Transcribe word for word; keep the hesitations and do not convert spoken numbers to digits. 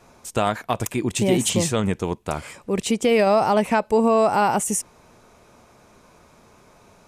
Vztah a taky určitě Jasně. i číselně to odtáh. Určitě jo, ale chápu ho a asi